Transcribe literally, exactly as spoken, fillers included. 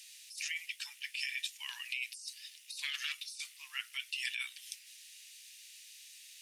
extremely complicated for our needs, so I wrote a simple wrapper D L L.